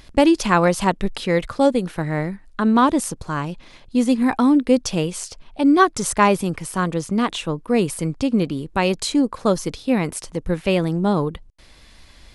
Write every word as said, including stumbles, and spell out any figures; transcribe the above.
Betty Towers had procured clothing for her, a modest supply, using her own good taste and not disguising Cassandra's natural grace and dignity by a too close adherence to the prevailing mode.